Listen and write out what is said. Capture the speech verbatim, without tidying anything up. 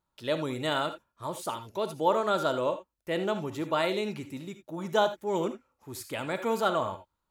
फाटल्या म्हयन्याक हांव सामकोच बरो ना जालों तेन्ना म्हजे बायलेन घेतिल्ली कुयदाद पळोवन हुस्क्यामेकळों जालों हांव.